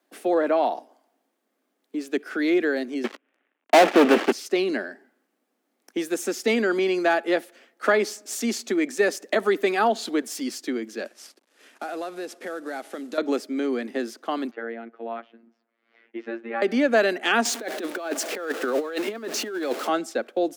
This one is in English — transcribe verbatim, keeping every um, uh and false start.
for it all. He's the creator and he's also the sustainer. He's the sustainer, meaning that if Christ ceased to exist, everything else would cease to exist. I love this paragraph from Douglas Moo in his commentary on Colossians. He says, the idea that an aspect of God's character or an immaterial concept holds